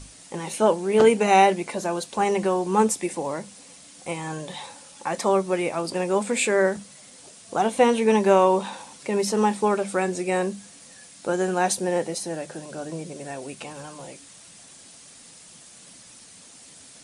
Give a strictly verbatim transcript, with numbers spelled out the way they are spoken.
And I felt really bad because I was planning to go months before, and I told everybody I was going to go for sure. A lot of fans are going to go. It's going to be some of my Florida friends again. But then last minute they said I couldn't go. They needed me that weekend, and I'm like,